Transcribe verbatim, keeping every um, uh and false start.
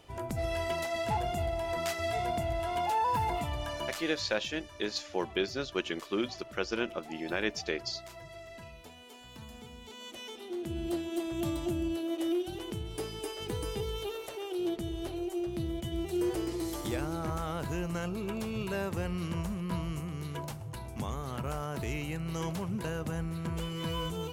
Executive session is for business which includes the President of the United States. Yeah നല്ലവൻ മാറാതെ എന്നുമുണ്ടവൻ.